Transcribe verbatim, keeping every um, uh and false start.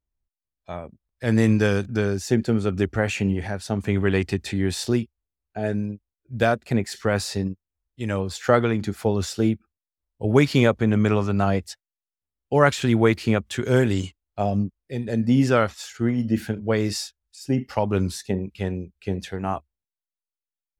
Uh, and in the, the symptoms of depression, you have something related to your sleep, and that can express in, you know, struggling to fall asleep, or waking up in the middle of the night, or actually waking up too early. Um, and, and these are three different ways sleep problems can, can, can turn up.